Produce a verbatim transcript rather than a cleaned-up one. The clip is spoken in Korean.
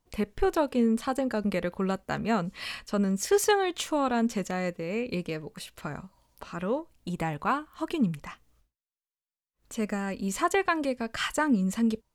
대표적인 사생관계를 골랐다면 저는 스승을 추월한 제자에 대해 얘기해보고 싶어요. 바로 이달과 허균입니다. 제가 이 사제관계가 가장 인상 깊었던